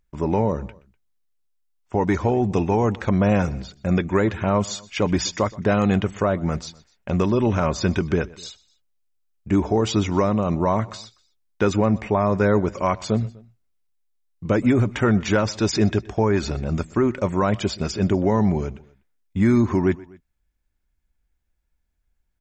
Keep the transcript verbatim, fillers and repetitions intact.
the Lord. For behold, the Lord commands, and the great house shall be struck down into fragments, and the little house into bits. Do horses run on rocks? Does one plow there with oxen? But you have turned justice into poison, and the fruit of righteousness into wormwood, you who re-